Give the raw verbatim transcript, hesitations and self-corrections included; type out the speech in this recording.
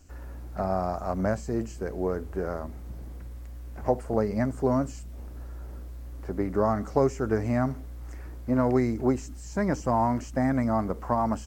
uh, a message that would uh, hopefully influence to be drawn closer to Him. You know, we, we sing a song, Standing on the Promise